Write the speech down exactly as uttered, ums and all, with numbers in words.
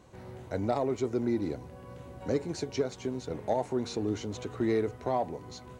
and knowledge of the medium, making suggestions and offering solutions to creative problems.